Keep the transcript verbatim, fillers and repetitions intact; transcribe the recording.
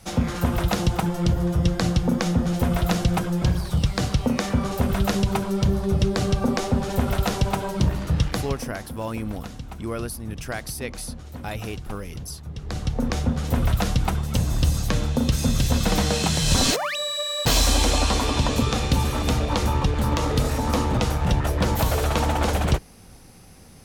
Floor Tracks Volume one. You are listening to Track six, I Hate Parades.